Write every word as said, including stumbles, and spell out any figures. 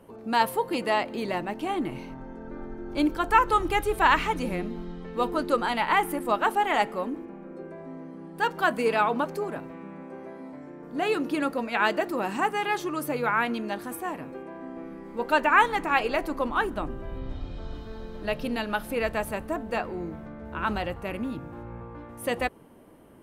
ما فقد إلى مكانه. انقطعتم كتف أحدهم وقلتم أنا آسف وغفر لكم، تبقى الذراع مبتورة. لا يمكنكم إعادتها. هذا الرجل سيعاني من الخسارة، وقد عانت عائلتكم أيضاً، لكن المغفرة ستبدأ عمل الترميم. ستبدأ